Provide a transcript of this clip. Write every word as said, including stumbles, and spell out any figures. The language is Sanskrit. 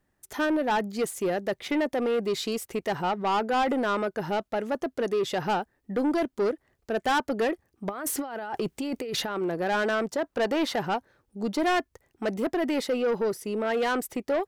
राजस्थान राज्यस्य दक्षिणतमे दिशि स्थितः वागाड नामकः पर्वतप्रदेशः डूङ्गर्पुर, प्रतापगढ, बाँसवाड़ा इत्येतेषां नगराणां च प्रदेशः गुजरात मध्यप्रदेशयोः सीमायां स्थितो